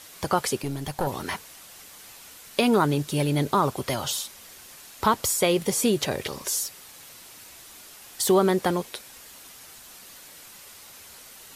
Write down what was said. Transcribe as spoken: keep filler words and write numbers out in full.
kaksikymmentäkolme. Englanninkielinen alkuteos. Pups Save the Sea Turtles. Suomentanut